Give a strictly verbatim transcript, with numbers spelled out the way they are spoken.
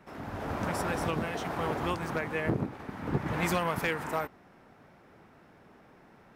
Nice, nice little vanishing point with the buildings back there. And he's one of my favorite photographers.